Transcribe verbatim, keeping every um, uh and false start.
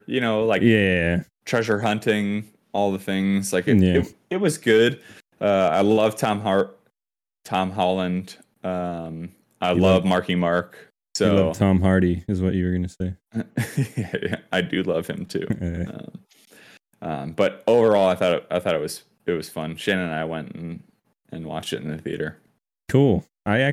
you know, like yeah, treasure hunting, all the things. Like it, yeah. it, it was good. Uh, I love Tom Hart, Tom Holland. Um, I you love, love Marky Mark. So you love Tom Hardy is what you were gonna say. yeah, yeah, I do love him too. Right. Um, um, but overall, I thought it, I thought it was it was fun. Shannon and I went and, and watched it in the theater. Cool. I